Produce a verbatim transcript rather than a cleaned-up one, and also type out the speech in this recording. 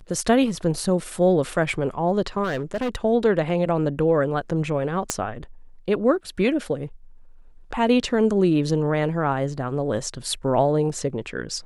The study has been so full of freshmen all the time that I told her to hang it on the door and let them join outside. It works beautifully. Patty turned the leaves and ran her eyes down the list of sprawling signatures.